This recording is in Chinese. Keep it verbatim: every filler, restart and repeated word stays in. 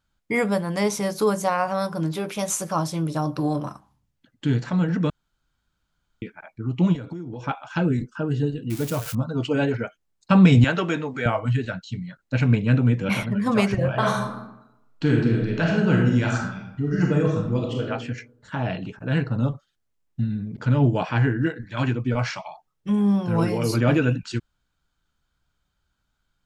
日本的那些作家，他们可能就是偏思考性比较多嘛。对他们日本。比如说东野圭吾，还还有一还有一些一个叫什么那个作家，就是他每年都被诺贝尔文学奖提名，但是每年都没得上。那个人他没得叫什么来着？到。对对对，但是那个人也很厉害，就是日本有很多的作家确实太厉害，但是可能嗯，可能我还是认了解的比较少，嗯，但是我也是。我我了解的几